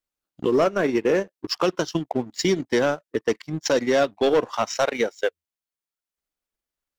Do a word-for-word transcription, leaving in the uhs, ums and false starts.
Nolanahi ere, euskaltasun kontzientea eta ekintzailea gogor jazarria zen.